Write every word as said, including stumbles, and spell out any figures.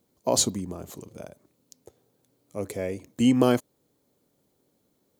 Also be mindful of that. Okay? Be mindful.